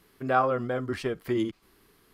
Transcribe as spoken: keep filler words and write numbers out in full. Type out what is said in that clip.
dollar membership fee.